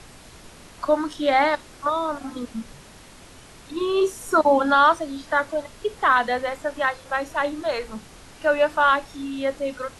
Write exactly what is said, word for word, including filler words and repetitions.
Como que é o nome? Isso! Nossa, a gente tá conectadas. Essa viagem vai sair mesmo. Que eu ia falar que ia ter grupo